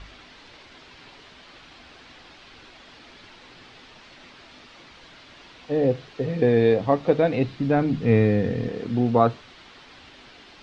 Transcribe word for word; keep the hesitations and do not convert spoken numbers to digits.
Evet, e, hakikaten eskiden e, bu bahs